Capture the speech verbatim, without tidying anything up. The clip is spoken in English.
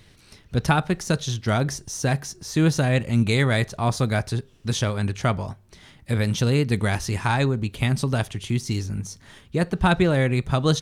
But topics such as drugs, sex, suicide, and gay rights also got to the show into trouble. Eventually, Degrassi High would be canceled after two seasons, yet the popularity, published